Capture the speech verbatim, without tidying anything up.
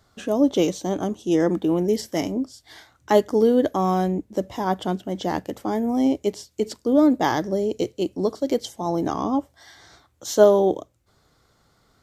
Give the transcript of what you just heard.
Montreal adjacent. I'm here. I'm doing these things. I glued on the patch onto my jacket finally. It's it's glued on badly. It, it looks like it's falling off. So